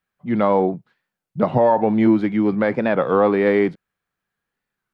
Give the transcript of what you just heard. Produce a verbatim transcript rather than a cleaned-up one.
you know, the horrible music you was making at an early age.